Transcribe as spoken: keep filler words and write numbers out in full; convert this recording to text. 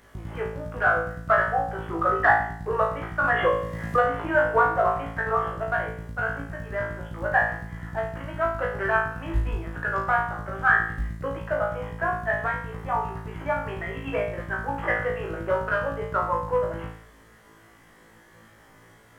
Que é cultural para moltes localitats la Festa Major, l'edició d'enguany de la Festa Grossa de Parets presenta diverses novetats. En primer lloc, que durarà més dies que no pas altres anys, tot i que la festa es va iniciar oficialment ahir divendres amb un cercavila i el pregó des del balcó de la